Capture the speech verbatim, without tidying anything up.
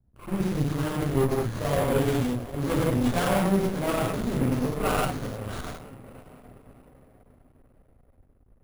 cruising through with salvation and living challenges and opportunities of life.